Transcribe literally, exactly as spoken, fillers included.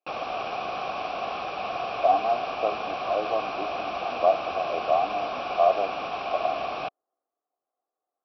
Damals stand mit Alban Buchen ein weiterer Albaner im Kader dieses Vereins.